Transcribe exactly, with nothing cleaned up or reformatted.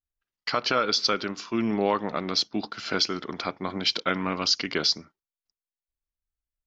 Katja ist seit dem frühen Morgen an das Buch gefesselt und hat noch nicht einmal was gegessen.